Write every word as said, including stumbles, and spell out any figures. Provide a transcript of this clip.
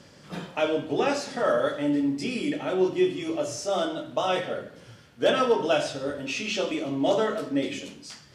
I will bless her, and indeed I will give you a son by her. Then I will bless her, and she shall be a mother of nations.